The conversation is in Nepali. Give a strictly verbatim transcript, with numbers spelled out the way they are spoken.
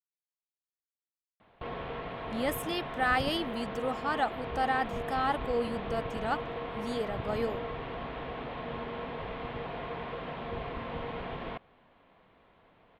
यसले प्रायै विद्रोह र उत्तराधिकारको युद्धतिर लिएर गयो।